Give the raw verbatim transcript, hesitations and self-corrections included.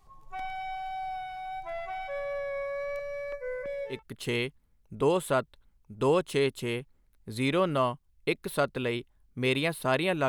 ਇੱਕ ਛੇ ਦੋ ਸੱਤ ਦੋ ਛੇ ਛੇ ਜ਼ੀਰੋ ਨੌਂ ਇੱਕ ਸੱਤ ਲਈ ਮੇਰੀਆਂ ਸਾਰੀਆਂ